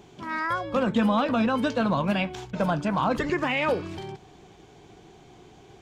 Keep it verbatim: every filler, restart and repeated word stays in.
Không. Có trò chơi mới Bi nó không thích cho nên mọi người anh em tụi mình sẽ mở trứng tiếp theo.